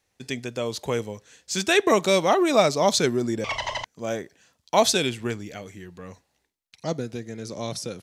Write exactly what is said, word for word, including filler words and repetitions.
to think that that was Quavo. Since they broke up, I realized Offset really that. Like, Offset is really out here, bro. I've been thinking it's Offset